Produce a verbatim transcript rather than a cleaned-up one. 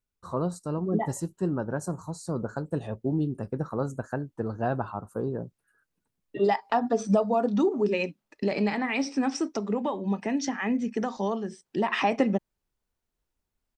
خلاص طالما انت لا. سبت المدرسة الخاصة ودخلت الحكومي، انت كده خلاص دخلت الغابة حرفيا. لا بس ده برضه ولاد، لان انا عشت نفس التجربه وما كانش عندي كده خالص. لا، حياه البنات